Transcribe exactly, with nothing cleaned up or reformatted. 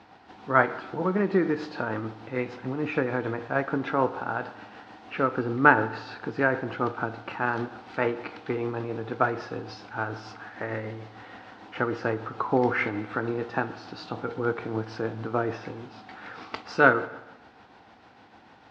Right, what we're going to do this time is I'm going to show you how to make the eye control pad show up as a mouse, because the eye control pad can fake being many other devices as a, shall we say, precaution for any attempts to stop it working with certain devices. So